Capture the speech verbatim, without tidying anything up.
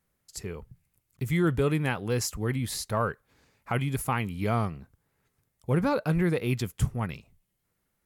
too. If you were building that list, where do you start? How do you define young? What about under the age of twenty?